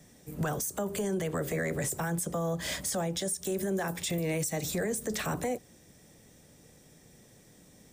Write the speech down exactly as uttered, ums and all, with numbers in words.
well-spoken. They were very responsible. So I just gave them the opportunity. I said, here is the topic.